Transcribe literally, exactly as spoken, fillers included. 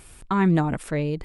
I'm not afraid.